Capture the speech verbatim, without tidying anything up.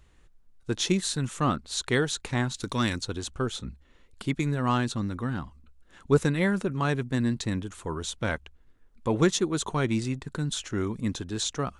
The chiefs in front scarce cast a glance at his person, keeping their eyes on the ground, with an air that might have been intended for respect, but which it was quite easy to construe into distrust.